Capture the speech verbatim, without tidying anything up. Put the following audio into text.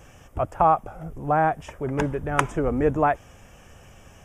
a top latch. We moved it down to a mid latch